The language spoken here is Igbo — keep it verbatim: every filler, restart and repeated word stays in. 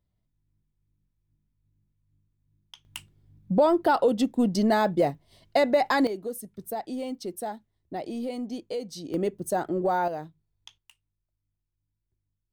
Bunker Ojukwu dị n'Abia, ebe a na-egosipụta ihe ncheta na ihe ndị e ji emepụta ngwa agha.